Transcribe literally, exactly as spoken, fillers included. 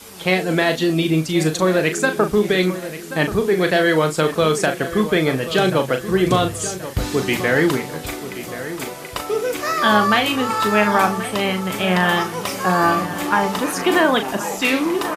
can't imagine needing to use a toilet except for pooping, and pooping with everyone so close after pooping in the jungle for three months would be very weird. Uh, my name is Joanna Robinson, and uh, I'm just gonna like assume